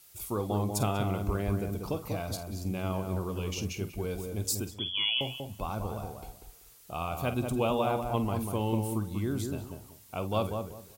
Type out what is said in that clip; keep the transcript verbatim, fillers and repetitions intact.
for a long time, and a brand that the Cluckcast is now in a relationship with, and it's the Bible app. Uh, I've had the Dwell app on my phone for years now. I love it.